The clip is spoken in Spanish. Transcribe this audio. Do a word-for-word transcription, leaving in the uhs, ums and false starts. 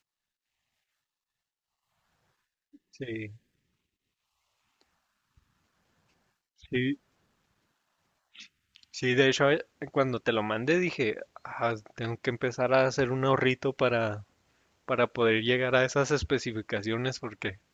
Sí, sí, sí, de hecho, eh, cuando te lo mandé dije, "Ah, tengo que empezar a hacer un ahorrito para, para poder llegar a esas especificaciones porque